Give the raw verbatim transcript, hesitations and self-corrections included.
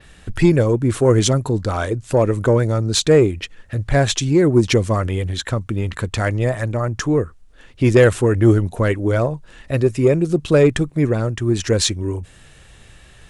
Peppino, before his uncle died, thought of going on the stage, and passed a year with Giovanni and his company in Catania and on tour. He therefore knew him quite well, and at the end of the play took me round to his dressing-room.